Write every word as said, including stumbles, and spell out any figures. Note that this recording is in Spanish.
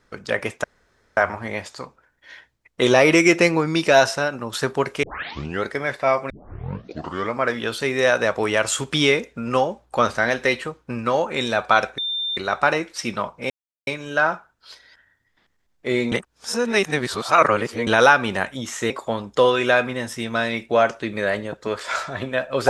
ya que estamos en esto. El aire que tengo en mi casa, no sé por qué, el señor que me estaba poniendo ocurrió la maravillosa idea de apoyar su pie, no cuando está en el techo, no en la parte de la pared, sino en, en la en, en la lámina y se con todo y lámina encima de mi cuarto y me daña toda esa vaina. O sea,